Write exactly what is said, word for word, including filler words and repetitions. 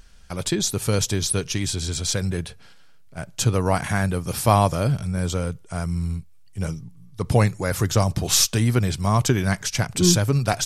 realities. The first is that Jesus is ascended uh, to the right hand of the Father, and there's a, um, you know, the point where, for example, Stephen is martyred in Acts chapter mm. seven. That's